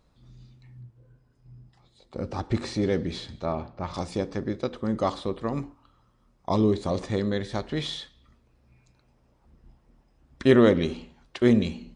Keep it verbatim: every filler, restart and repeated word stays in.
დაფიქსირების და დახასიათების და თქვენ გახსოვთ რომ ალოის ალცჰეიმერისათვის პირველი ტვინი